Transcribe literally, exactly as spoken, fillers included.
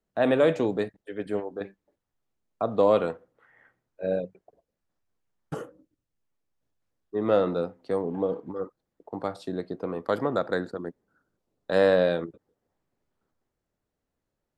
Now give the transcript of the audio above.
É melhor ir de Uber, dividir um Uber. Adoro. É, me manda, que eu ma- ma- compartilho aqui também. Pode mandar pra ele também. É,